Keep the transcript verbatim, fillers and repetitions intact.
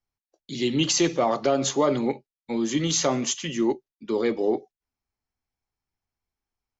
Il est mixé par Dan Swano aux Unisound Studios d'Örebro.